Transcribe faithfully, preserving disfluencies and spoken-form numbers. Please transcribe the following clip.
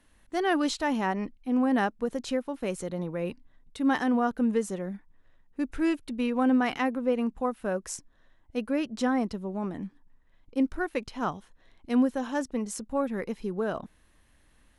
Then I wished I hadn't, and went up, with a cheerful face at any rate, to my unwelcome visitor, who proved to be one of my aggravating poor folks, a great giant of a woman, in perfect health, and with a husband to support her if he will.